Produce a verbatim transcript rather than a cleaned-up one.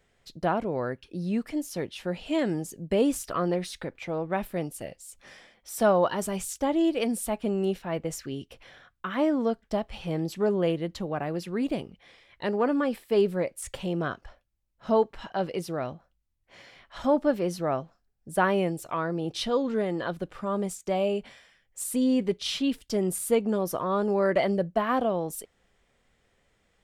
dot org, you can search for hymns based on their scriptural references. So as I studied in Second Nephi this week, I looked up hymns related to what I was reading, and one of my favorites came up, Hope of Israel. Hope of Israel, Zion's army, children of the promised day, see the chieftain signals onward and the battles